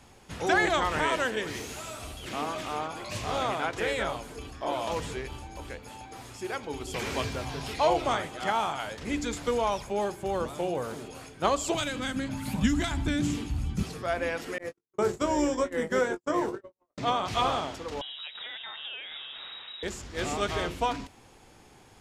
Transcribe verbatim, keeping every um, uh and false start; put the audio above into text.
Ooh, damn, counter, counter hit. hit. Uh, uh, uh, not damn. There, oh, oh, shit. Okay. See, that move is so fucked up. Oh, oh my God. God. He just threw out four, four, four. No sweat it, Lemon. You got this. This fat ass man. But Thule looking good, too. Uh, uh. It's, it's uh, looking uh. fucked.